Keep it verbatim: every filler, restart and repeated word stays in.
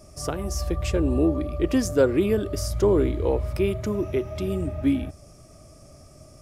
science fiction movie. It is the real story of K two eighteen B.